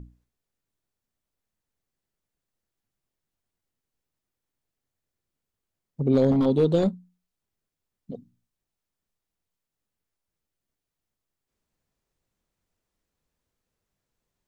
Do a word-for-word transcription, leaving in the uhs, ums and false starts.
طب لو الموضوع ده،